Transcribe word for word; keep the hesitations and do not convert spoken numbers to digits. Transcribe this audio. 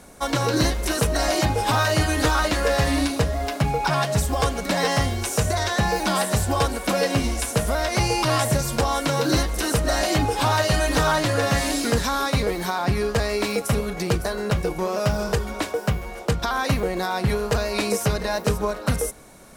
Lift his name higher and higher, eh? I just wanna dance, dance. I just wanna praise, praise. I just wanna lift his name higher and higher, eh? Higher and higher, eh? To the end of the world. Higher and higher, eh? So that the world could